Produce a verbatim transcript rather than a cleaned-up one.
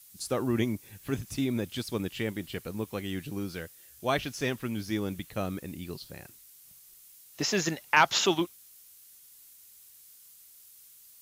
start rooting for the team that just won the championship and look like a huge loser. Why should Sam from New Zealand become an Eagles fan? This is an absolute